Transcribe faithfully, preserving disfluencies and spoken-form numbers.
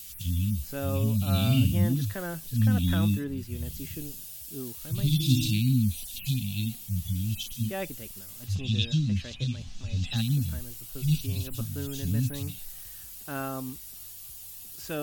So uh, again, just kind of just kind of pound through these units. You shouldn't. Ooh, I might be. Yeah, I can take them out. I just need to make sure I hit my my attack this time as opposed to being a buffoon and missing. Um. So